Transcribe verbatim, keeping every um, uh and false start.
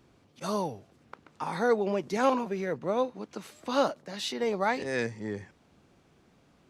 Yo, I heard what went down over here, bro. What the fuck? That shit ain't right. Yeah, yeah.